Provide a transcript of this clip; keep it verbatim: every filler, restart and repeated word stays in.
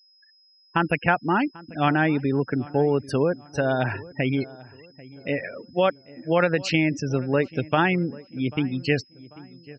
Hunter Cup, mate. I know you'll be looking forward to it. Uh, you, uh, what what are the chances of Leap to Fame? You think he just